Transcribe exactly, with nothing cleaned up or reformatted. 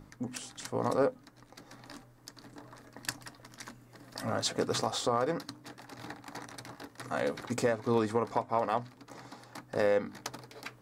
Oops, just falling out there. Alright, so get this last side in. Right, be careful because all these want to pop out now. Um,